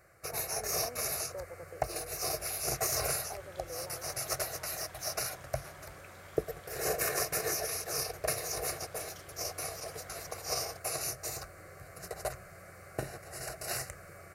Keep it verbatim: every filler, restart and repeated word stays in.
ตัวปกติดีใครจะไปรู้อะไร